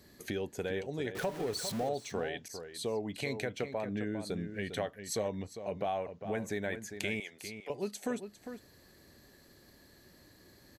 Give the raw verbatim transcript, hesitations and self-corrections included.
field today. Only a couple of small trades, so we can't catch up on news and maybe talk some about Wednesday night's games. But let's first.